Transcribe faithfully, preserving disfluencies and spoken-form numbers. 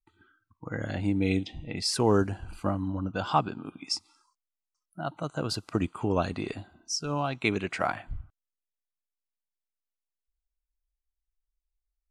where uh, he made a sword from one of the Hobbit movies. I thought that was a pretty cool idea, so I gave it a try.